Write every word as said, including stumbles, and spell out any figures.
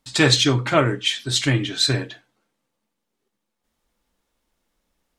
"To test your courage," the stranger said.